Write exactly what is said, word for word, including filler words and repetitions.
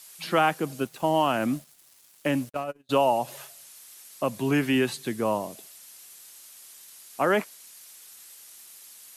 track of the time and doze off, oblivious to God. I reckon